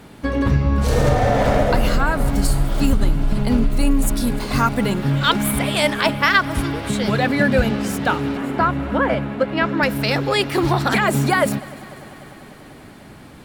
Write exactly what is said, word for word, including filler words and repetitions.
I have this feeling, and things keep happening. I'm saying I have a solution. Whatever you're doing, stop. Stop what? Looking out for my family? Come on. Yes, yes.